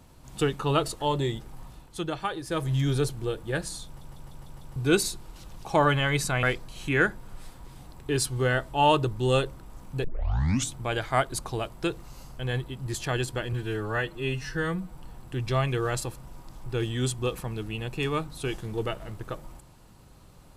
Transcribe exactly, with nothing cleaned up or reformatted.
So it collects all the, so the heart itself uses blood, yes. This coronary sign right here is where all the blood that used by the heart is collected, and then it discharges back into the right atrium to join the rest of the used blood from the vena cava, so it can go back and pick up